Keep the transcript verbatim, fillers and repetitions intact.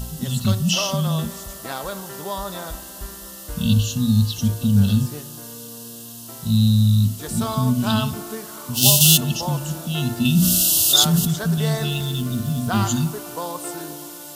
Nieskończoność miałem w dłoniach. Jeszcze raz czekamy. Gdzie są tamtych chłopców oczy? Strach przed wielkim, zachwyt bosy.